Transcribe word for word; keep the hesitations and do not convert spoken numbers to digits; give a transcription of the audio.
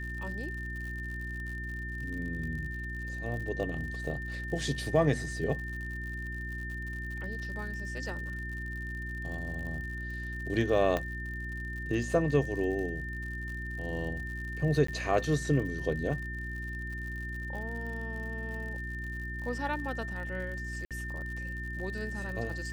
아니? 음, 사람보다는 안 크다. 혹시 주방에서 쓰요? 아니, 주방에서 쓰지 않아. 아, 우리가 일상적으로 어, 평소에 자주 쓰는 물건이야? 어, 그건 사람마다 다를 수 있을 것 같아. 모든 사람이 사람, 자주 쓰